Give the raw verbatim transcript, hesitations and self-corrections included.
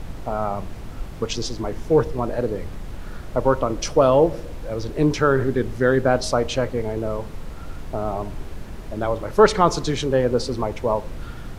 um, which this is my fourth one editing. I've worked on twelve. I was an intern who did very bad site checking, I know. Um, and that was my first Constitution Day, and this is my twelfth.